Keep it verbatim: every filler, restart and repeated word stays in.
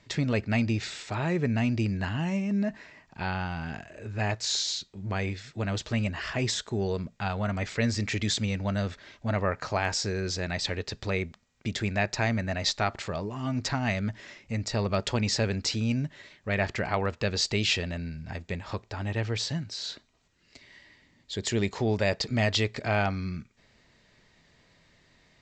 between like ninety-five and ninety-nine. Uh, that's my, when I was playing in high school, uh, one of my friends introduced me in one of, one of our classes, and I started to play between that time, and then I stopped for a long time until about twenty seventeen, right after Hour of Devastation, and I've been hooked on it ever since. So it's really cool that Magic, um,